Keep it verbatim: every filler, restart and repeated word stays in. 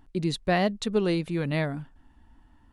It is bad to believe you in error.